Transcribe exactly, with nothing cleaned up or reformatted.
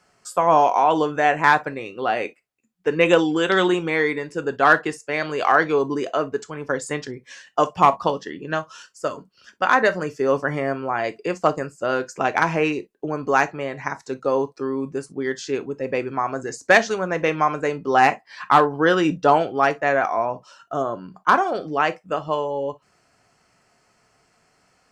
saw all of that happening. Like, the nigga literally married into the darkest family, arguably, of the twenty-first century of pop culture, you know? So, but I definitely feel for him. Like, it fucking sucks. Like, I hate when black men have to go through this weird shit with their baby mamas, especially when their baby mamas ain't black. I really don't like that at all. Um, I don't like the whole...